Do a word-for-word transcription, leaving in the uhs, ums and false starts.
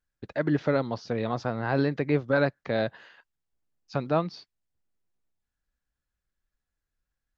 بتقابل الفرق المصرية مثلا؟ هل انت جاي في بالك سان داونز؟